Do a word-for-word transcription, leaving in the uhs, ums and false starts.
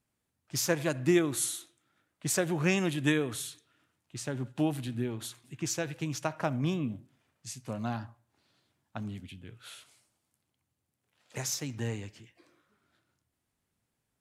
que serve a Deus, que serve o reino de Deus, que serve o povo de Deus e que serve quem está a caminho de se tornar amigo de Deus. Essa é a ideia aqui.